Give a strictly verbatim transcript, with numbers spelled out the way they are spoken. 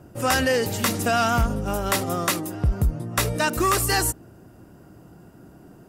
Valejita Takuse